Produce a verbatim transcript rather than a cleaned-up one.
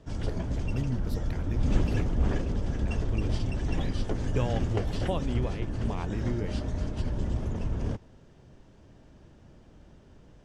ไม่มีประสบการณ์เรื่องนี้เลยก็เลยดองหัวข้อนี้ไว้มาเรื่อยๆ